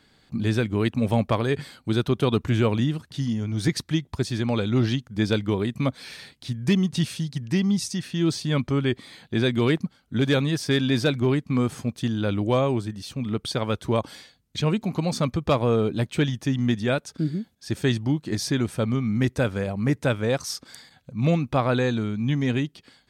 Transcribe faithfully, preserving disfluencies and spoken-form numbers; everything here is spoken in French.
Les algorithmes, on va en parler. Vous êtes auteur de plusieurs livres qui nous expliquent précisément la logique des algorithmes, qui démythifient, qui démystifient aussi un peu les, les algorithmes. Le dernier, c'est « Les algorithmes font-ils la loi ?» aux éditions de l'Observatoire. J'ai envie qu'on commence un peu par euh, l'actualité immédiate. Mmh. C'est Facebook et c'est le fameux métavers, métaverse, monde parallèle numérique.